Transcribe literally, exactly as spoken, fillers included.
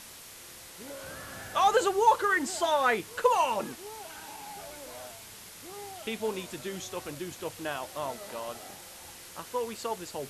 Oh, there's a walker inside! Come on! People need to do stuff and do stuff now. Oh, God. I thought we solved this whole